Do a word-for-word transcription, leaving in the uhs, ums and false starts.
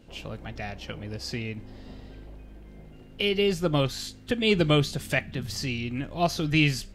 like my dad showed me this scene. It is the most, to me, the most effective scene. Also, these